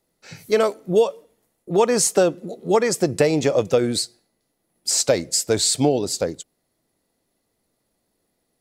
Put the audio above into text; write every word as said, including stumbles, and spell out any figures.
You know, what what is the what is the danger of those states, those smaller states?